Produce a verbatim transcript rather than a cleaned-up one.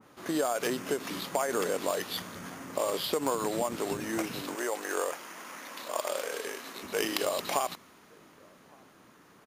Fiat eight fifty Spider headlights, uh, similar to ones that were used in the real Miura. Uh, they uh, pop